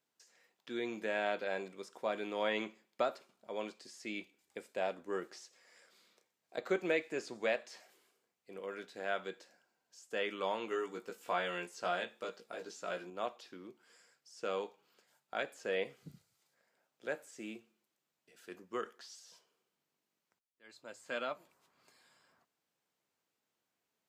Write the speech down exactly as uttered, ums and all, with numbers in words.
doing that, and it was quite annoying, but I wanted to see if that works. I could make this wet in order to have it stay longer with the fire inside, but I decided not to. So I'd say let's see if it works. There's my setup.